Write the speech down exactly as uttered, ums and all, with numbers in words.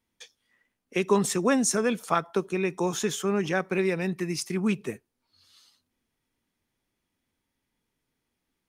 è conseguenza del fatto che le cose sono già previamente distribuite.